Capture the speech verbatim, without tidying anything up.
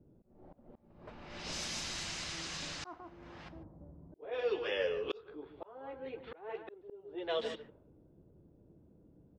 Well, well, look who finally dragged themselves in out of...